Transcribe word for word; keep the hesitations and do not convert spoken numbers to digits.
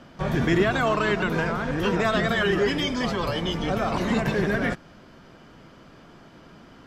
Biryani order ചെയ്തിട്ടുണ്ട്. ഞാൻ എങ്ങനെ കഴിക്കും? ഇനി ഇംഗ്ലീഷ് പറ. ഇനി ഇംഗ്ലീഷ്